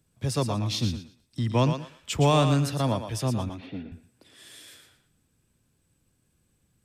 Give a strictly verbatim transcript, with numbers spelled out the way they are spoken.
앞에서 망신. 이 번 좋아하는 사람 앞에서 망신.